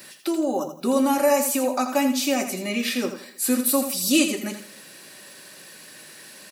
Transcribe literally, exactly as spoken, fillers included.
Что? Дон Орасио окончательно решил, Сырцов едет на...